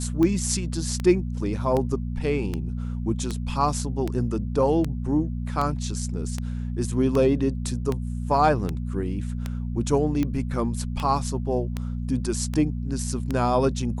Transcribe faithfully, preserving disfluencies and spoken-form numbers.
we see distinctly how the pain, which is possible in the dull brute consciousness, is related to the violent grief, which only becomes possible through distinctness of knowledge and